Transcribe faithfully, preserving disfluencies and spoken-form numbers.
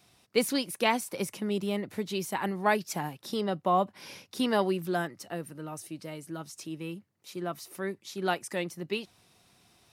This week's guest is comedian, producer and writer Kemah Bob. Kemah, we've learnt over the last few days, loves T V. She loves fruit. She likes going to the beach.